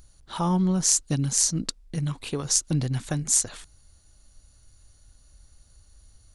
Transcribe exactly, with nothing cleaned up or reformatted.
Harmless, innocent, innocuous and inoffensive.